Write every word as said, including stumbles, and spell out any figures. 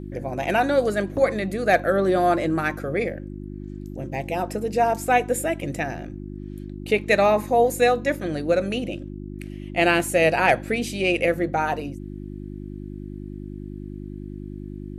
on that. And I knew it was important to do that early on in my career. Went back out to the job site the second time. Kicked it off wholesale differently with a meeting. And I said, I appreciate everybody's